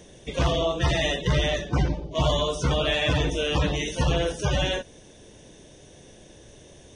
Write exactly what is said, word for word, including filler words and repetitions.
公妹姐，我说的子你是是。